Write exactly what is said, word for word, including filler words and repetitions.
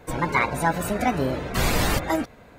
怎么打个交付新特点？嗯。